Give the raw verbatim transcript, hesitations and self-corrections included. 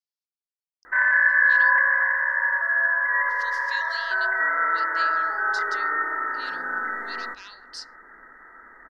fulfilling what they are to do. You know, what about